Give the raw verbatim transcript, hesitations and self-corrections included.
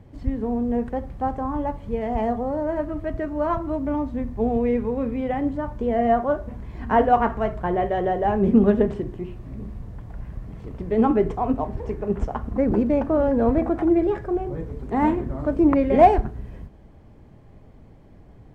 On ne faites pas tant la fière, vous faites voir vos blancs jupons et vos vilaines jarretières. Alors après, tralalala, mais moi je ne sais plus. C'est bien embêtant, non, c'est comme ça. Mais oui, mais non, mais continuez l'air quand même. Oui, hein, continuez l'air.